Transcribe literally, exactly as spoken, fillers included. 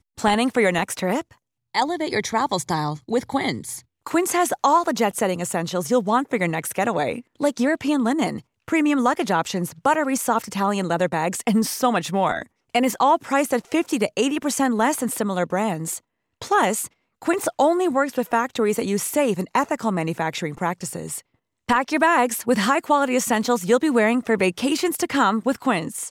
Planning for your next trip? Elevate your travel style with Quince. Quince has all the jet-setting essentials you'll want for your next getaway, like European linen, premium luggage options, buttery soft Italian leather bags, and so much more. And is all priced at fifty to eighty percent less than similar brands. Plus, Quince only works with factories that use safe and ethical manufacturing practices. Pack your bags with high-quality essentials you'll be wearing for vacations to come with Quince.